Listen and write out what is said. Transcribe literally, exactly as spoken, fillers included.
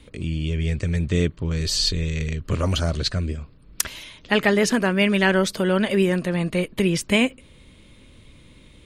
y evidentemente pues, eh, pues vamos a darles cambio. La alcaldesa también, Milagros Tolón, evidentemente triste.